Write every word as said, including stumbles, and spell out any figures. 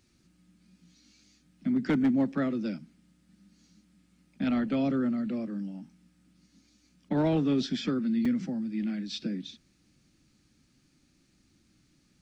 And we couldn't be more proud of them. And our daughter and our daughter-in-law. Or all of those who serve in the uniform of the United States.